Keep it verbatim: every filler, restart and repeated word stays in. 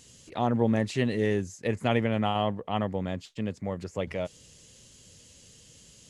honorable mention is, it's not even an honor- honorable mention. It's more of just like a